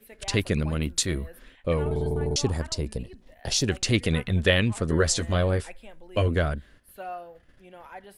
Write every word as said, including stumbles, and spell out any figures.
taken the money too. Oh, I should have taken it. I should have taken it and then for the rest of my life. Oh God. So, you know, I just